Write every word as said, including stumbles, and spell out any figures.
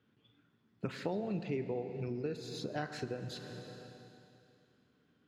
The following table lists accidents.